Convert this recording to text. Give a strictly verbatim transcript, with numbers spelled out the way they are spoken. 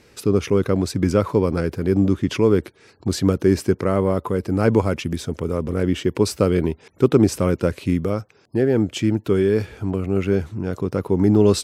Z toho človeka musí byť zachovaná. Aj ten jednoduchý človek musí mať tie isté práva, ako aj ten najbohatší, by som povedal, alebo najvyššie postavený. Toto mi stále tak chýba. Neviem, čím to je, možno, že nejakou takou minulosťou